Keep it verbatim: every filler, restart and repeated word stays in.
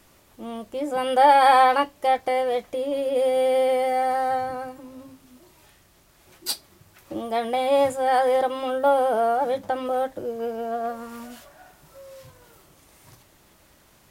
किसंदाणक्कट Vetti Ganesh विरमुल्लो विट्टंबोट्टु